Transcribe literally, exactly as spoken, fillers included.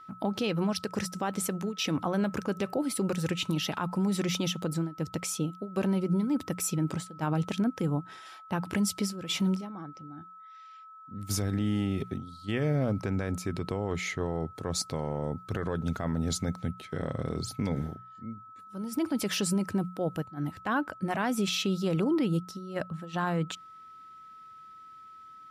Окей, ви можете користуватися будь-чим, але, наприклад, для когось Uber зручніше, а комусь зручніше подзвонити в таксі. Uber не відмінив таксі, він просто дав альтернативу. Так, в принципі, з вирощеними діамантами. Взагалі є тенденції до того, що просто природні камені зникнуть, ну... Вони зникнуть, якщо зникне попит на них, так? Наразі ще є люди, які вважають,